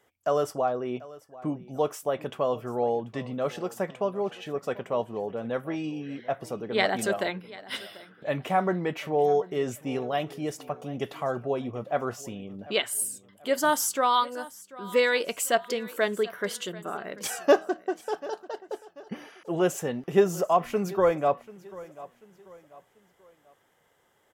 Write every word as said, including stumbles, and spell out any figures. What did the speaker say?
Ellis Wiley, who looks like a twelve-year-old. Did you know she looks like a twelve-year-old? She looks like a twelve-year-old, and every episode they're gonna yeah, let you know. Yeah, that's her thing. Yeah, that's her thing. And Cameron Mitchell is the lankiest fucking guitar boy you have ever seen. Yes. Gives off strong, very accepting, friendly Christian vibes. Listen, his options growing up...